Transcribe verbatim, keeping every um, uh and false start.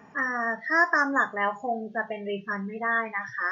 อ่าถ้าตามหลักแล้วคงจะเป็นรีฟันไม่ได้นะคะ